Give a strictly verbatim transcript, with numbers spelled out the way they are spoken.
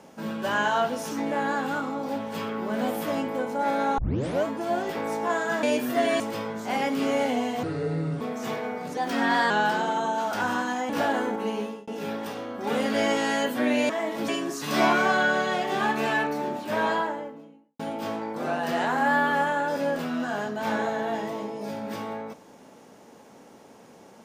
Loudest now when I think of all the good times and years and how I love thee when everything's fine. I've got to drive you right out of my mind.